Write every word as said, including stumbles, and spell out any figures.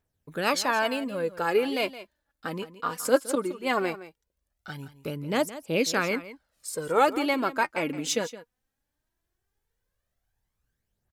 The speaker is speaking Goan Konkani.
सगळ्या शाळांनी न्हयकारिल्लें आनी आसच सोडिल्ली हावें, आनी तेन्नाच हे शाळेंत सरळ दिलें म्हाका यॅडमिशन.